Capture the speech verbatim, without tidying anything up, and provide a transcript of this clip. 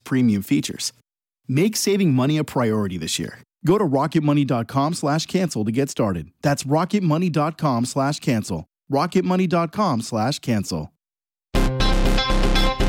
premium features. Make saving money a priority this year. Go to rocketmoney.com slash cancel to get started. That's rocketmoney.com slash cancel. rocketmoney.com slash cancel.